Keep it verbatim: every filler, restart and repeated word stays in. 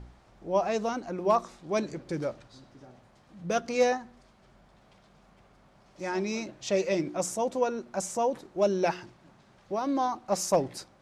وأيضا الوقف والابتداء. بقي يعني شيئين، الصوت والصوت واللحن. وأما الصوت